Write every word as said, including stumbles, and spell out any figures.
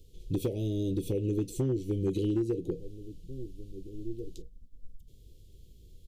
de faire un, de faire une levée de fonds où je vais me griller les ailes, quoi.